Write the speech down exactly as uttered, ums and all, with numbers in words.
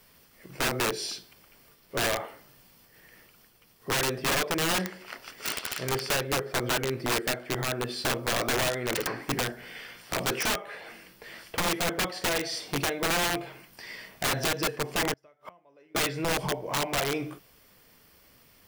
Van this uh, right into the alternator, and this side here plugs right into your factory harness of uh, the wiring of the computer of the truck. twenty-five bucks, guys. You can't go wrong. At Z Z Performance dot com, I'll let you guys know how, how my ink